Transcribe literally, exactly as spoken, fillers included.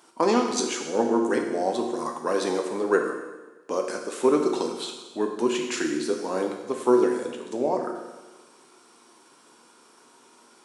On the opposite shore were great walls of rock rising up from the river, but at the foot of the cliffs were bushy trees that lined the further edge of the water.